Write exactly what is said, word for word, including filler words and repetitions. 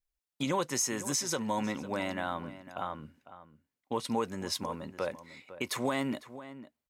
You know what this is? This is a moment when, um, um, well, it's more than this moment, but it's when